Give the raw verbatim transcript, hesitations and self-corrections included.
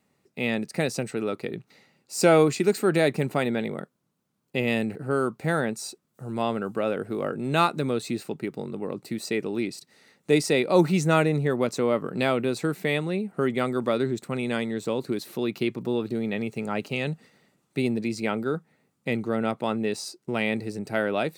and it's kind of centrally located. So she looks for her dad, can't find him anywhere. And her parents, her mom and her brother, who are not the most useful people in the world, to say the least, they say, oh, he's not in here whatsoever. Now, does her family, her younger brother, who's twenty-nine years old, who is fully capable of doing anything I can, being that he's younger and grown up on this land his entire life,